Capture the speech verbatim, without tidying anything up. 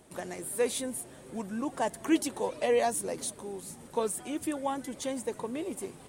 Organizations would look at critical areas like schools, because if you want to change the community,